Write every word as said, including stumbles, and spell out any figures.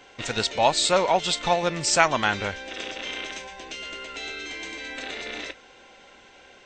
for this boss, so I'll just call him Salamander.